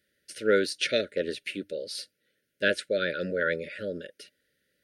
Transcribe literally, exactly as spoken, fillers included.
throws chalk at his pupils. That's why I'm wearing a helmet.